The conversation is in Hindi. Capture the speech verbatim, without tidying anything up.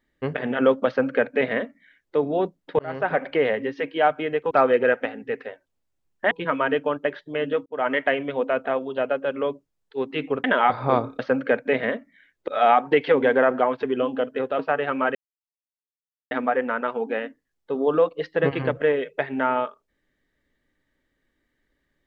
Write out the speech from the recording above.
हम्म। पहनना लोग पसंद करते हैं, तो वो थोड़ा सा हम्म। हटके है। जैसे कि आप ये देखो कुर्ता वगैरह पहनते थे, है कि हमारे कॉन्टेक्स्ट में जो पुराने टाइम में होता था वो ज्यादातर लोग धोती कुर्ता ना आप हाँ। पसंद करते हैं। तो आप देखे होंगे, अगर आप गांव से बिलोंग करते हो तो आप सारे हमारे हमारे नाना हो गए, तो वो लोग इस तरह के हम्म। कपड़े पहनना